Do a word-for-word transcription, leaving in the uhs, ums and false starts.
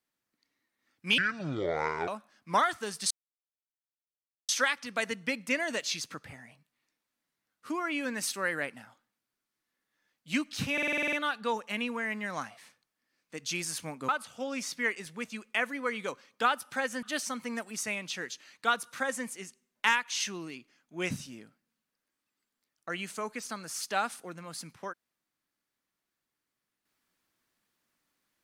Meanwhile, Martha's distracted by the big dinner that she's preparing. Who are you in this story right now? You cannot go anywhere in your life that Jesus won't go. God's Holy Spirit is with you everywhere you go. God's presence, just something that we say in church. God's presence is actually with you. Are you focused on the stuff or the most important?